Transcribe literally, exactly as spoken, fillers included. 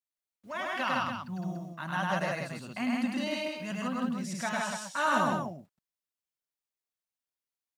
Welcome to another episode, and today we are going to discuss how